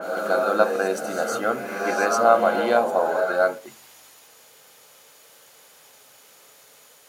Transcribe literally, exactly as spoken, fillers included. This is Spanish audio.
aplicando la predestinación y reza a María a favor de Dante.